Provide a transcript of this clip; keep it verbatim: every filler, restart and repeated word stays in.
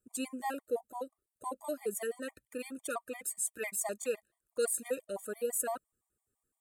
Jindal cocoa cocoa hazelnut cream chocolate स्प्रेड्साचेर कसल्योय ऑफरी आसा?